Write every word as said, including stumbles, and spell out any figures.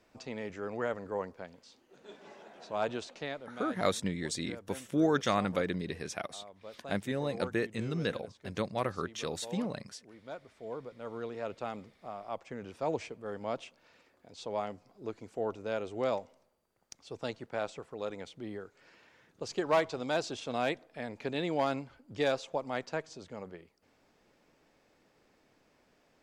teenager, and we're having growing pains. So I just can't imagine. Her house New Year's Eve before John invited me to his house. I'm feeling a bit in the middle and don't want to hurt Jill's feelings. We've met before, but never really had a time uh, opportunity to fellowship very much, and so I'm looking forward to that as well. So thank you, Pastor, for letting us be here. Let's get right to the message tonight, and can anyone guess what my text is going to be?